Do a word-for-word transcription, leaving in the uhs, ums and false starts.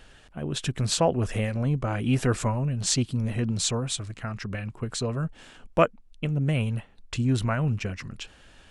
I was to consult with Hanley by etherphone in seeking the hidden source of the contraband quicksilver, but, in the main, to use my own judgment.